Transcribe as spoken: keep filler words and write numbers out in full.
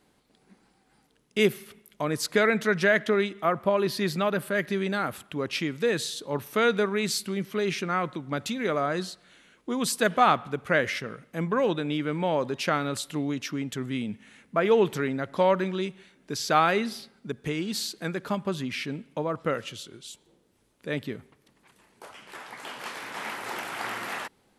If, on its current trajectory, our policy is not effective enough to achieve this, or further risks to inflation outlook materialize, we will step up the pressure and broaden even more the channels through which we intervene by altering accordingly the size, the pace, and the composition of our purchases. Thank you.